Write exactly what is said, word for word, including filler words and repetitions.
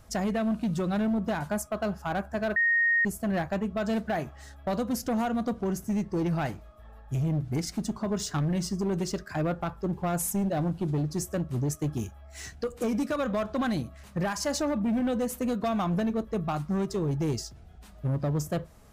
চাহিদা এমনকি যোগানের মধ্যে আকাশ পাতাল ফারাক থাকার পাকিস্তানের একাধিক বাজারে প্রায় পদপিষ্ট হওয়ার মতো পরিস্থিতি তৈরি হয়। এহেন বেশ কিছু খবর সামনে এসেছিল দেশের খাইবার পাখতুনখোয়া, সিন্ধ এমনকি বেলুচিস্তান প্রদেশ থেকে। তো এই দিকে আবার বর্তমানে রাশিয়া সহ বিভিন্ন দেশ থেকে গম আমদানি করতে বাধ্য হয়েছে ওই দেশ। এমত অবস্থায়